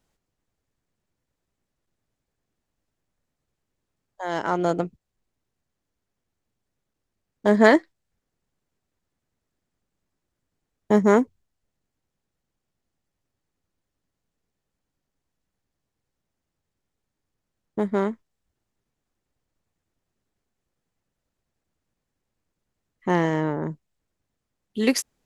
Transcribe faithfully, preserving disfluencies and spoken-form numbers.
Ha, anladım. Hı hı. Hı hı. Hı hı. Ha. Lüks